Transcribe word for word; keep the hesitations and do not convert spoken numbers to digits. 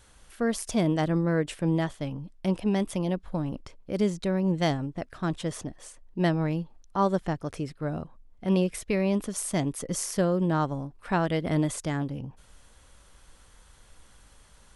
First ten that emerge from nothing and commencing in a point, it is during them that consciousness, memory, all the faculties grow, and the experience of sense is so novel, crowded, and astounding.